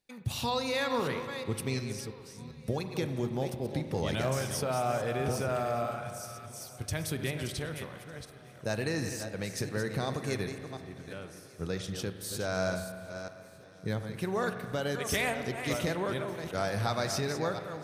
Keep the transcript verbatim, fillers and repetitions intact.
polyamory, which means boinking with multiple people. You I know, guess. it's uh, it is uh, it's, it's potentially dangerous territory. That it is. That makes it very complicated. It does. Relationships, uh, you know, it can work, but it's, it can. It, it can work. You know, uh, have I seen it work?